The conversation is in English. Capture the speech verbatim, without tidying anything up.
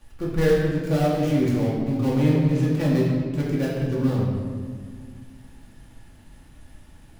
prepared for the child as usual, and Gomer, his attendant, took it up to the room.